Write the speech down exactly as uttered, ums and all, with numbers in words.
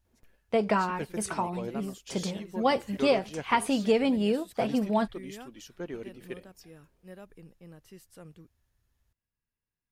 that God is calling you to do? What gift has He given you that He wants?